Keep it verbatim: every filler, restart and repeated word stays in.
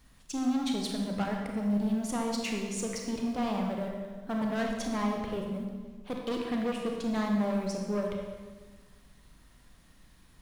Seen inches from the bark of a medium-sized tree six feet in diameter on the North Tenaya pavement had eight hundred fifty-nine layers of wood.